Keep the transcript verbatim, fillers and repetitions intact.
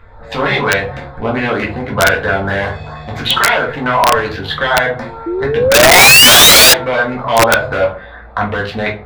So anyway, let me know what you think about it down there. And subscribe if you're not already subscribed. Hit the bell, like button, all that stuff. I'm Bird Snake.